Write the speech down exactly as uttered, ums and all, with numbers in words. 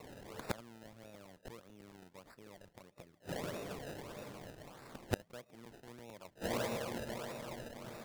وهمها تعي بصيرة القلب وتتلف نير